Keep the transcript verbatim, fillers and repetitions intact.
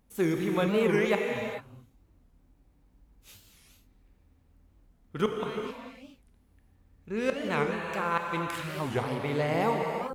สื่อพิมพ์วันนี้หรือยังรู้ไหมเรื่องหนังกลายเป็นข่าวใหญ่ไปแล้ว